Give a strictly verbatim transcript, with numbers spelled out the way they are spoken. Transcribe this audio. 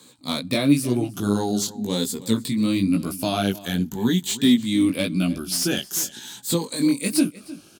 Uh, Daddy's Little Girls was at thirteen million, number five, and Breach debuted at number six. So, I mean, it's a